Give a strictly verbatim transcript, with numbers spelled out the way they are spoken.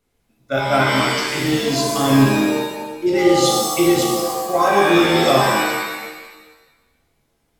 That that much. It is, um, it is it is probably, uh